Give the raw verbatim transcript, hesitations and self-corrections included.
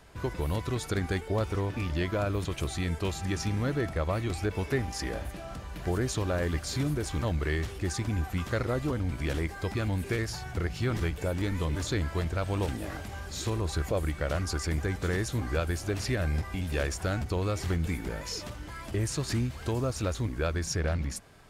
con otros treinta y cuatro y llega a los ochocientos diecinueve caballos de potencia. Por eso la elección de su nombre, que significa rayo en un dialecto piamontés, región de Italia en donde se encuentra Bolonia. Solo se fabricarán sesenta y tres unidades del Cian, y ya están todas vendidas. Eso sí, todas las unidades serán distintas.